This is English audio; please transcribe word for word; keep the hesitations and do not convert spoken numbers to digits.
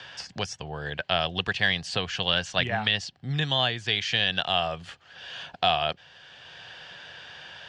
what's the word? Uh, libertarian socialist, like yeah. mis- minimalization of uh,